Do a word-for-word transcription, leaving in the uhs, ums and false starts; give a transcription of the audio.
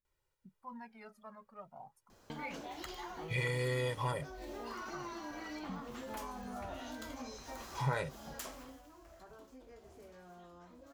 一本だけ四つ葉のクローバーを作って、へー、はい。はい。